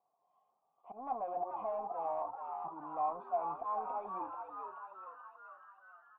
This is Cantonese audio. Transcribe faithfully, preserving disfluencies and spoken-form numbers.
請問你有冇聽過元朗上山雞月